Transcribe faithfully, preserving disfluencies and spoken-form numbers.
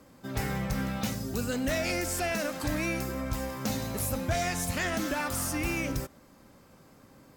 With an ace and a queen, it's the best hand I've seen.